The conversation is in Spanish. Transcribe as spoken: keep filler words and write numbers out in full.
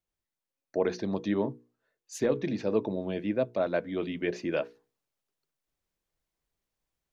Por este motivo, se ha utilizado como medida para la biodiversidad.